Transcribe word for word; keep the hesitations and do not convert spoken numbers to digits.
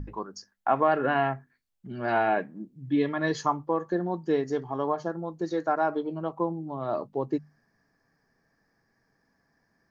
করেছে। আবার বিয়ে মানে সম্পর্কের মধ্যে যে ভালোবাসার মধ্যে যে তারা বিভিন্ন রকম প্রতি